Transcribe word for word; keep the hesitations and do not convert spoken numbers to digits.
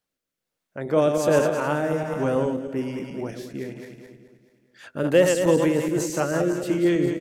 And God said, I will be with you. And this will be the sign to you